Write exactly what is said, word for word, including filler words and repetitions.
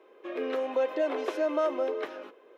නුඹට මිස මම